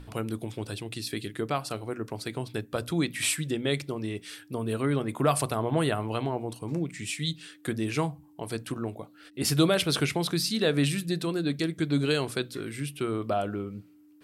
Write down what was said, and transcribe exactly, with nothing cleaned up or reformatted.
Un problème de confrontation qui se fait quelque part, c'est qu'en fait le plan séquence n'aide pas tout et tu suis des mecs dans des, dans des rues, dans des couloirs, enfin t'as un moment, il y a un, vraiment un ventre mou où tu suis que des gens en fait tout le long quoi. Et c'est dommage parce que je pense que s'il avait juste détourné de quelques degrés en fait, juste euh, bah le...